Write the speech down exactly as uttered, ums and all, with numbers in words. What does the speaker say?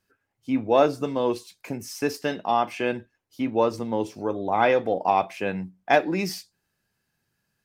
He was the most consistent option. He was the most reliable option, at least